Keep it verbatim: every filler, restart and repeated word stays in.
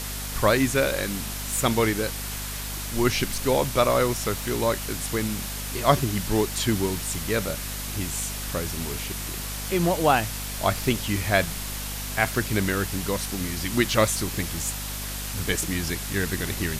praiser and somebody that worships God, but I also feel like it's when I think he brought two worlds together, his praise and worship. In what way? I think you had African American gospel music, which I still think is the best music you're ever going to hear in